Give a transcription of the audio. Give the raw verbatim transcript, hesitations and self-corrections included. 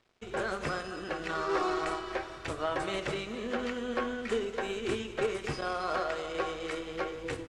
तमन्ना गम जिंदगी के साए